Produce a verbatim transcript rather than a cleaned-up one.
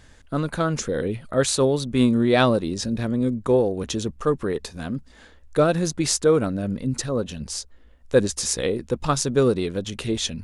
On the contrary, our souls being realities and having a goal which is appropriate to them, God has bestowed on them intelligence, that is to say, the possibility of education.